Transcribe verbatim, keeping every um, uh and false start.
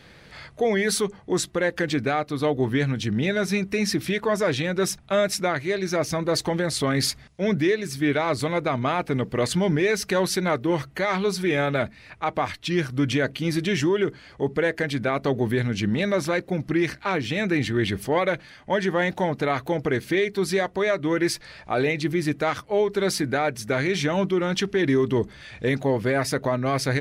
Com isso, os pré-candidatos ao governo de Minas intensificam as agendas antes da realização das convenções. Um deles virá à Zona da Mata no próximo mês, que é o senador Carlos Viana. A partir do dia quinze de julho, o pré-candidato ao governo de Minas vai cumprir agenda em Juiz de Fora, onde vai encontrar com prefeitos e apoiadores, além de visitar outras cidades da região durante o período. Em conversa com a nossa